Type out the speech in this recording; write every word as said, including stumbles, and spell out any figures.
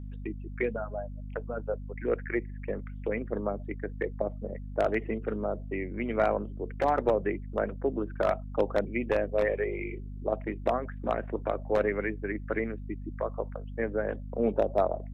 investīciju piedāvājumiem, tad vajadzētu būt ļoti kritiskiem par to informāciju, kas tiek pasniegta. Tā visa informācija, viņu vēlams būtu pārbaudīt, vai nu publiskā kaut kādā vidē, vai arī Latvijas bankas mājaslapā, ko arī var izdarīt par investīciju pakalpojumu sniedzējiem un tā tālāk.